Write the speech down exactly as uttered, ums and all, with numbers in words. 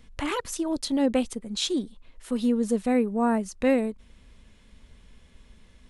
Perhaps he ought to know better than she, for he was a very wise bird.